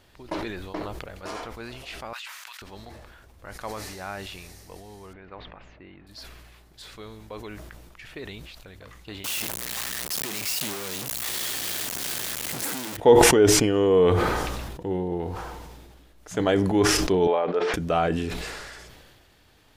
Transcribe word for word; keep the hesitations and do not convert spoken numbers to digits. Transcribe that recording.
Putz, beleza, vamos na praia. Mas outra coisa a gente fala, tipo, puta, vamos marcar uma viagem, vamos organizar uns passeios. Isso, isso foi um bagulho diferente, tá ligado? Que a gente experienciou aí. Qual que foi, assim, o... o que você mais gostou lá da cidade?